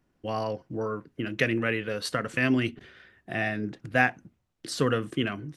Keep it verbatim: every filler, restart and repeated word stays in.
while we're, you know, getting ready to start a family. And that sort of, you know,